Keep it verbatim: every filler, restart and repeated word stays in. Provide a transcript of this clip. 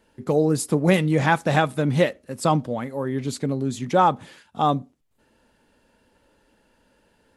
The goal is to win. You have to have them hit at some point, or you're just going to lose your job. Um,